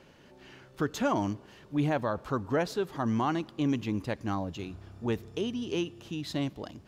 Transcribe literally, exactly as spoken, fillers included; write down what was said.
For tone, we have our progressive harmonic imaging technology with eighty-eight key sampling,